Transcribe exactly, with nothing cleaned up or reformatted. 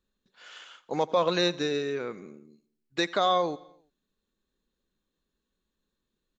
On m'a parlé des, euh, des cas où